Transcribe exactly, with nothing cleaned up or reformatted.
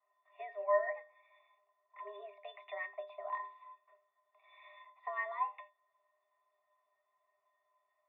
His word, I mean, he speaks directly to us. So I like